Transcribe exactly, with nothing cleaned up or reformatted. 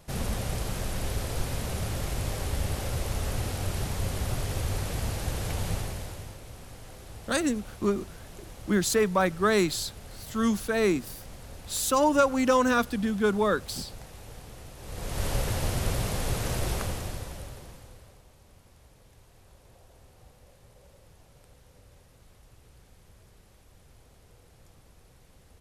Right? We are saved by grace through faith so that we don't have to do good works.